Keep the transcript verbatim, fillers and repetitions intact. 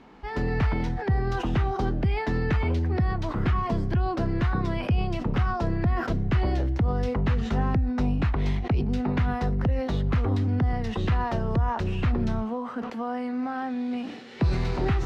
Твоїй мамі не